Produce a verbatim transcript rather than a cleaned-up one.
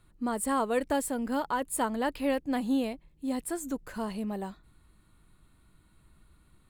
माझा आवडता संघ आज चांगला खेळत नाहीये याचंच दुःख आहे मला.